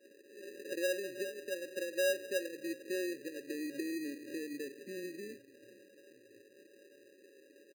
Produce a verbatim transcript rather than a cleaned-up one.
realizzata attraverso la difesa dei beni stellativi